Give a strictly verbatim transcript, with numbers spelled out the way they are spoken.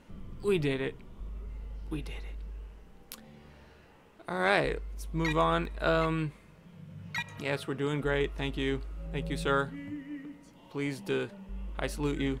We did it. We did it. Alright, let's move on. Um, yes, we're doing great. Thank you. Thank you, sir. Pleased to... I salute you.